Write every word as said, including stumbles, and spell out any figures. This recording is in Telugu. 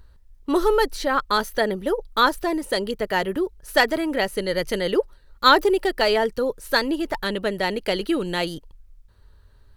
ముహమ్మద్ షా ఆస్థానంలో ఆస్థాన సంగీతకారుడు సదరంగ్ రాసిన రచనలు ఆధునిక ఖయాల్తో సన్నిహిత అనుబంధాన్ని కలిగి ఉన్నాయి.